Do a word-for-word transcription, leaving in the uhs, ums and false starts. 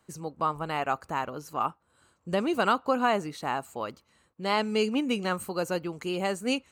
organizmokban van elraktározva. De mi van akkor, ha ez is elfogy? Nem, még mindig nem fog az agyunk éhezni,